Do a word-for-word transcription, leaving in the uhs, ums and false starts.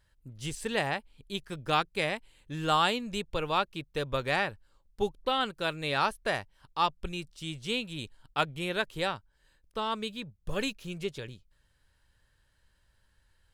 जिसलै इक गाह्कै लाइन दी परवाह् कीते बगैर भुगतान करने आस्तै अपनी चीजें गी अग्गें रक्खेआ तां मिगी बड़ी खिंझ चढ़ी।